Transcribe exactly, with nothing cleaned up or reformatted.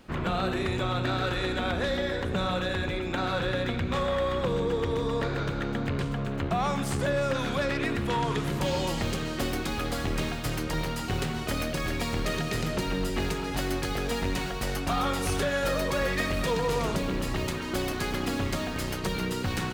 I'm still waiting for the fall. I'm still